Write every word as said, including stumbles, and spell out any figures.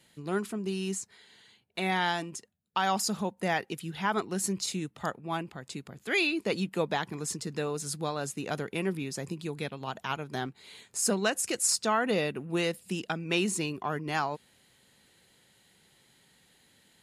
learn from these. And I also hope that if you haven't listened to part one, part two, part three, that you'd go back and listen to those as well as the other interviews. I think you'll get a lot out of them. So let's get started with the amazing Arnel.